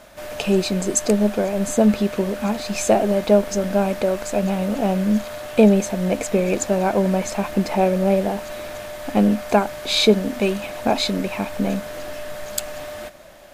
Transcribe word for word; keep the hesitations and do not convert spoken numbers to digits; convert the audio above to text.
occasions it's deliberate, and some people actually set their dogs on guide dogs. I know um, Imi's had an experience where that almost happened to her and Layla, and that shouldn't be, that shouldn't be happening.